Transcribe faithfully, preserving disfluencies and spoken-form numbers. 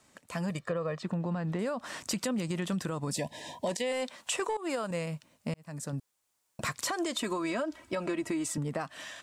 당을 이끌어갈지 궁금한데요. 직접 얘기를 좀 들어보죠. 어제 최고위원회 당선 박찬대 최고위원 연결이 돼 있습니다.